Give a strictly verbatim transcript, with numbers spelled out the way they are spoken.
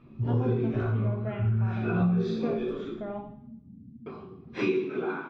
I hope you don't see your grandfather. You're a good girl. Fel